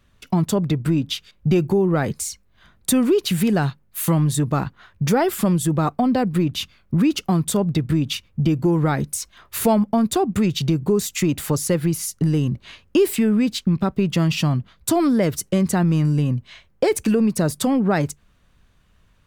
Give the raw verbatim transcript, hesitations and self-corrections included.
on top the bridge, they go right. To reach Villa from Zuba, drive from Zuba under bridge, reach on top the bridge, they go right. From on top bridge, they go straight for service lane. If you reach Mpapi Junction, turn left, enter main lane. eight kilometers, turn right.